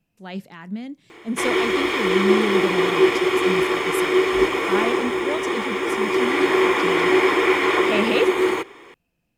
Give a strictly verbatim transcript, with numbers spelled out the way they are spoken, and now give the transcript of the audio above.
life admin. And so I think you're really going to love the tips in this episode. I am thrilled to introduce you to my Hey, hey.